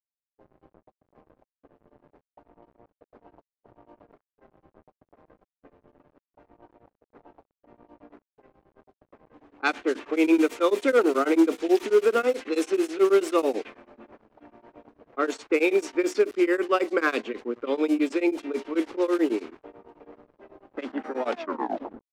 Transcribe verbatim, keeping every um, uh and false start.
After cleaning the filter and running the pool through the night, this is the result. Our stains disappeared like magic with only using liquid chlorine. Thank you for watching.